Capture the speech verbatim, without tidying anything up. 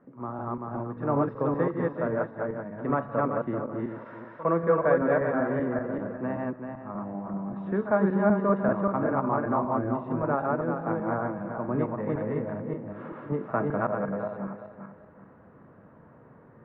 まあまあうちの息子成形者が来ましたし、この教会の役員がですね、あの週刊誌や教者のカメラマンの西村あるさんが共に礼拝に参加されました。